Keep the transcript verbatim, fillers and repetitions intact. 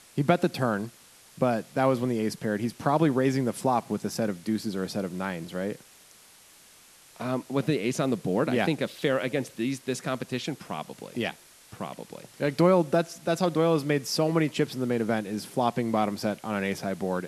He bet the turn, but that was when the ace paired. He's probably raising the flop with a set of deuces or a set of nines, right? Um, with the ace on the board, yeah. I think a fair against these this competition, probably. Yeah, probably. Like Doyle, that's that's how Doyle has made so many chips in the main event, is flopping bottom set on an ace high board